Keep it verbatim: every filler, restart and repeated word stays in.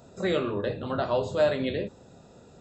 ിലൂടെ നമ്മുടെ ഹൗസ് വയറിങ്ങിൽ